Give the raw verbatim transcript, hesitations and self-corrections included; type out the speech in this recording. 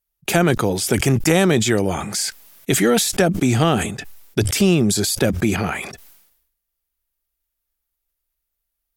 chemicals that can damage your lungs. If you're a step behind, the team's a step behind.